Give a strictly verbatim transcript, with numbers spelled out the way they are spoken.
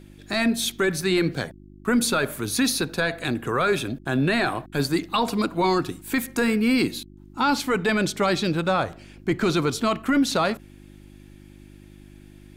and spreads the impact. PrimSafe resists attack and corrosion and now has the ultimate warranty, fifteen years. Ask for a demonstration today, because if it's not PrimSafe,